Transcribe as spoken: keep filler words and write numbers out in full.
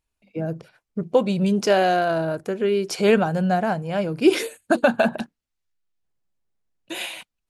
야, 불법 이민자들이 제일 많은 나라 아니야, 여기?